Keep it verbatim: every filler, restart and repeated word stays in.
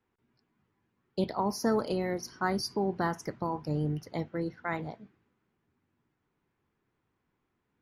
It also airs high school basketball games every Friday.